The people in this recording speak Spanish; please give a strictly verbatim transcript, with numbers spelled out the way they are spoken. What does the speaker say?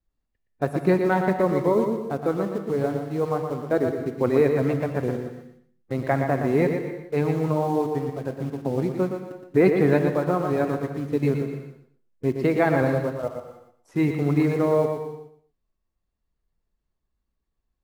Así que es más que todo mi hobby. Actualmente pues han sido más solitarios, tipo leer, también me encanta leer. Me encanta leer, es uno de mis pasatiempos favoritos. De hecho, el año pasado me leí los quince libros. Le eché ganas el año pasado. Sí, como un libro